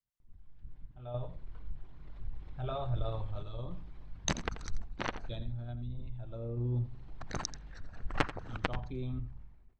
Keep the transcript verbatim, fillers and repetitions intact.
Hello, hello, hello, hello. Can you hear me? Hello, I'm talking.